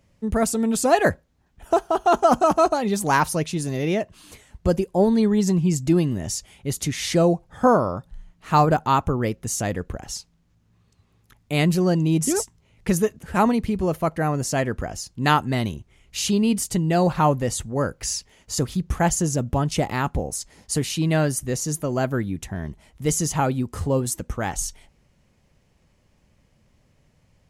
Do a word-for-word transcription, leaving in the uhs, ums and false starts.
and press them into cider. And he just laughs like she's an idiot. But the only reason he's doing this is to show her how to operate the cider press. Angela needs... Because yep. how many people have fucked around with a cider press? Not many. She needs to know how this works. So he presses a bunch of apples. So she knows this is the lever you turn. This is how you close the press.